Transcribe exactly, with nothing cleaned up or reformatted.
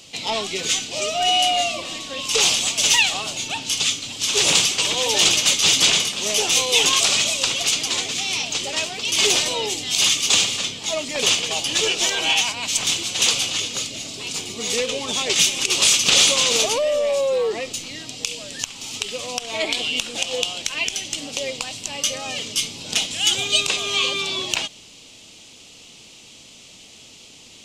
I don't get it. Oh. I don't get it. From Dearborn Heights. That's all the all right? Is it all right? I lived in the very west side. They're all in the east side.